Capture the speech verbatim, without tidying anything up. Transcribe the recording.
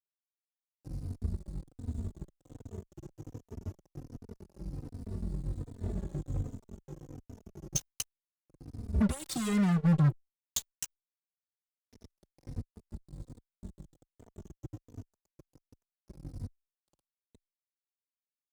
Doki yana gudu.